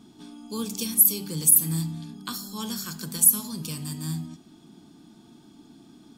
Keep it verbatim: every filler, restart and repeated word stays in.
o'lgan sevgilisini ahvoli haqida sog'inganini,